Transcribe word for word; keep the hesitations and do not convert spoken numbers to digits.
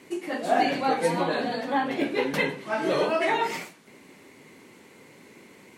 Country, well,